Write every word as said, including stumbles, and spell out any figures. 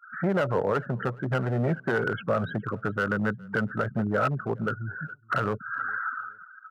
Fehler bei euch und plötzlich haben wir die nächste spanisch-sichere Welle mit dann vielleicht Milliardentoten. Das ist, also